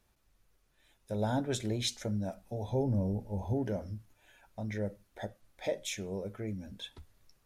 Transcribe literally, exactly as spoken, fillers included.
The land was leased from the Ohono O'odham under a perpetual agreement.